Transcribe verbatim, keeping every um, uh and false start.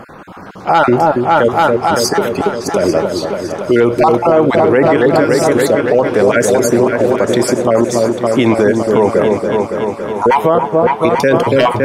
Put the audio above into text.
and, and, and, and safety standards. We will partner with regulators to support the licensing of participants in the program. However, we tend to have